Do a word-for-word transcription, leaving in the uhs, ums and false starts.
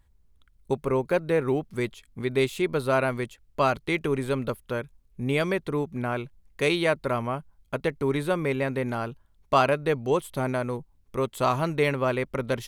ਉਪਰੋਕਤ ਦੇ ਰੂਪ ਵਿੱਚ ਵਿਦੇਸ਼ੀ ਬਾਜ਼ਾਰਾਂ ਵਿੱਚ ਭਾਰਤੀ ਟੂਰਿਜ਼ਮ ਦਫ਼ਤਰ ਨਿਯਮਿਤ ਰੂਪ ਨਾਲ ਕਈ ਯਾਤਰਾਵਾਂ ਅਤੇ ਟੂਰਿਜ਼ਮ ਮੇਲਿਆਂ ਦੇ ਨਾਲ ਭਾਰਤ ਦੇ ਬੋਧ ਸਥਾਨਾਂ ਨੂੰ ਪ੍ਰੋਤਸਾਹਨ ਦੇਣ ਵਾਲੇ ਪ੍ਰਦਰਸ਼ਨੀ